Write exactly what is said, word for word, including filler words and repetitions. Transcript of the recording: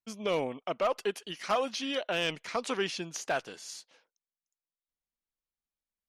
is known about its ecology and conservation status.